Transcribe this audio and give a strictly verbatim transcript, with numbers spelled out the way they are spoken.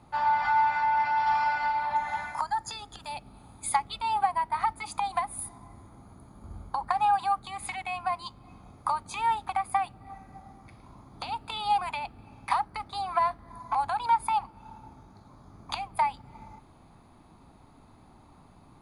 この地域で詐欺電話が多発しています。お金を要求する電話にご注意ください。 エーティーエム で還付金は戻りません。現在